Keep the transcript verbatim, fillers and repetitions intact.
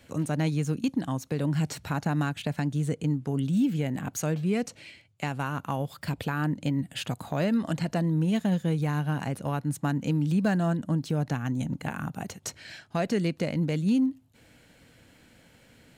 Und seiner Jesuitenausbildung hat Pater Marc Stephan Giese in Bolivien absolviert. Er war auch Kaplan in Stockholm und hat dann mehrere Jahre als Ordensmann im Libanon und Jordanien gearbeitet. Heute lebt er in Berlin.